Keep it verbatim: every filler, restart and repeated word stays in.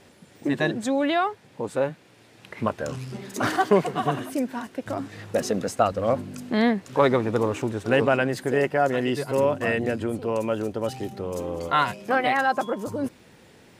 Italia. Giulio. José. Matteo. Simpatico. Beh, è sempre stato, no? Mm. Come che avete conosciuto? Lei balla in discoteca, mi ha visto e mi ha aggiunto, mi ha aggiunto, mi ha scritto. Ah, non è andata proprio così.